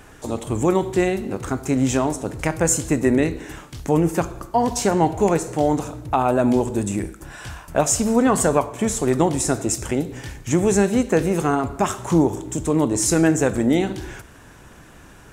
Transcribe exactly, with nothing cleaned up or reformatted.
Notre volonté, notre intelligence, notre capacité d'aimer pour nous faire entièrement correspondre à l'amour de Dieu. Alors si vous voulez en savoir plus sur les dons du Saint-Esprit, je vous invite à vivre un parcours tout au long des semaines à venir